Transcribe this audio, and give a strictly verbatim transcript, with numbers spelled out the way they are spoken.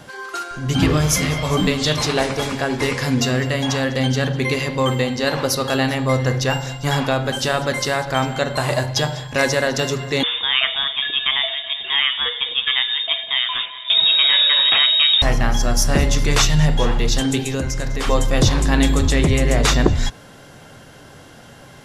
BK भाई से बहुत डेंजर, चिल्लाई तो निकालते खंजर। डेंजर डेंजर बीके है बहुत डेंजर, बसवा कल्याण है बहुत अच्छा। यहाँ का बच्चा बच्चा काम करता है अच्छा, राजा राजा झुकते हैं डांस। एजुकेशन है पॉलिटिशियन, बीके गर्ल्स करते बहुत फैशन, खाने को चाहिए रेशन।